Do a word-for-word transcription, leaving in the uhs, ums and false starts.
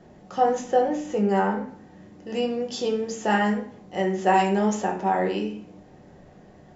Constance Singam Lim Kim San and Zainal Sapari